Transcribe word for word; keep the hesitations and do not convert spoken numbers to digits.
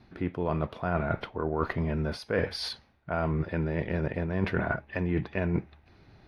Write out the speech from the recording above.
people on the planet were working in this space, um, in the in the, in the internet, and you and